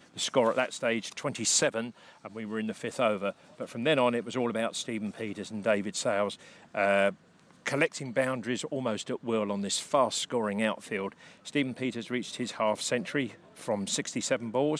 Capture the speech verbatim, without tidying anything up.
The score at that stage, twenty-seven, and we were in the fifth over. But from then on, it was all about Stephen Peters and David Sales uh, collecting boundaries almost at will on this fast-scoring outfield. Stephen Peters reached his half-century from sixty-seven balls.